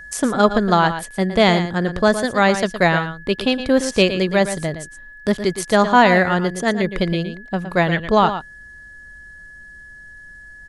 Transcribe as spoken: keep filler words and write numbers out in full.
some open lots, and then, on a pleasant rise of ground, they came to a stately residence, lifted still higher on its underpinning of granite block.